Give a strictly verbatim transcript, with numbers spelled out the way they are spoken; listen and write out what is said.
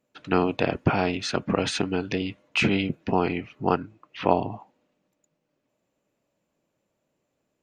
Note that pi is approximately three point one four.